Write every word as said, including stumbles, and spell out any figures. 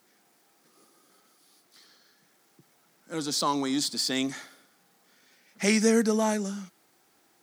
There was a song we used to sing. Hey there, Delilah.